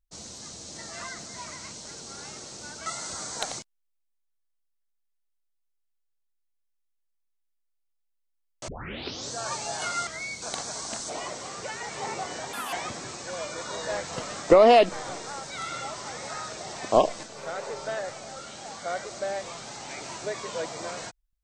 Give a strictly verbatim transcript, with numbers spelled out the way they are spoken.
Go ahead. Oh. Cock it back. Cock it back. Flick it like you're not.